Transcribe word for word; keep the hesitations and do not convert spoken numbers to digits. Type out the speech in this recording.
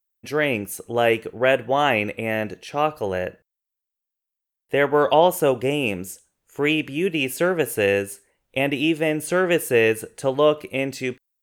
drinks like red wine and chocolate. There were also games, free beauty services, and even services to look into